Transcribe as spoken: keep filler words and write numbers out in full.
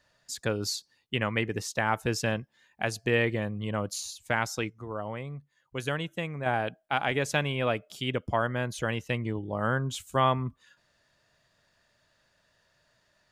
because, you know, maybe the staff isn't as big and, you know, it's fastly growing. Was there anything that, I guess, any like key departments or anything you learned from